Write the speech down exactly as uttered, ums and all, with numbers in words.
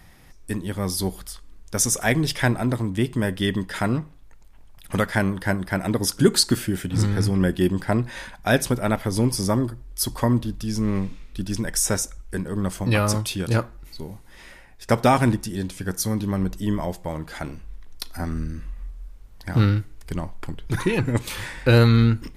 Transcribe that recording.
in ihrer Sucht, dass es eigentlich keinen anderen Weg mehr geben kann oder kein, kein, kein anderes Glücksgefühl für diese mhm. Person mehr geben kann, als mit einer Person zusammenzukommen, die diesen, die diesen Exzess in irgendeiner Form ja, akzeptiert. Ja. So. Ich glaube, darin liegt die Identifikation, die man mit ihm aufbauen kann. Ähm, ja, mhm. genau, Punkt. Okay. ähm,